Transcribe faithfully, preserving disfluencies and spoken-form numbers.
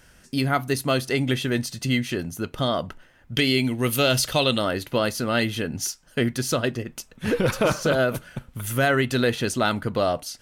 You have this most English of institutions, the pub, being reverse colonised by some Asians who decided to serve very delicious lamb kebabs.